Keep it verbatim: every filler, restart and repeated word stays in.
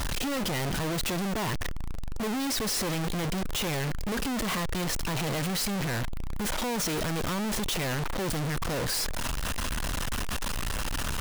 Here again I was driven back. Louise was sitting in a deep chair, looking the happiest I had ever seen her, with Halsey on the arm of the chair, holding her close.